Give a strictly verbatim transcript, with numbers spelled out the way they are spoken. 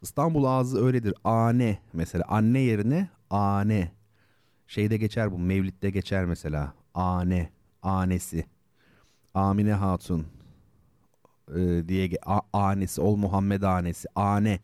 İstanbul ağzı öyledir. Ane mesela. Anne yerine ane. Şeyde geçer bu. Mevlid'de geçer mesela. Ane. Anesi. Amine Hatun. Ee, diye. A- anesi. Ol Muhammed anesi. Ane.